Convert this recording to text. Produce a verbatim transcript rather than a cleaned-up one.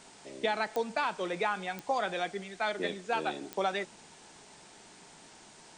che ha raccontato legami ancora della criminalità organizzata con la destra.